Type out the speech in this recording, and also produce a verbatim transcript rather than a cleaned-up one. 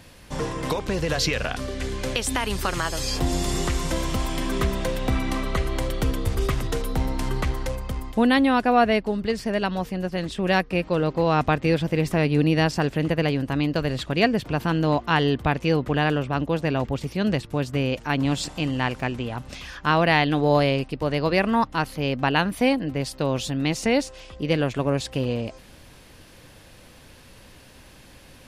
COPE de la Sierra. Estar informado. Un año acaba de cumplirse de la moción de censura que colocó a Partido Socialista y Unidas al frente del Ayuntamiento del Escorial, desplazando al Partido Popular a los bancos de la oposición después de años en la alcaldía. Ahora el nuevo equipo de gobierno hace balance de estos meses y de los logros que